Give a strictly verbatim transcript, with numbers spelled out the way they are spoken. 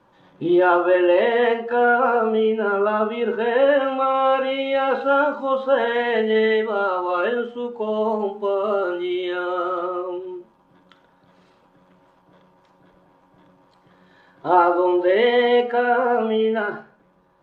Y a camina la Virgen María, San José llevaba en su compañía. A donde camina